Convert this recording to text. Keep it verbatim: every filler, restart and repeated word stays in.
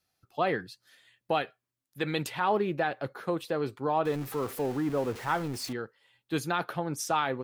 players. But the mentality that a coach that was brought in for a full rebuild is having this year does not coincide with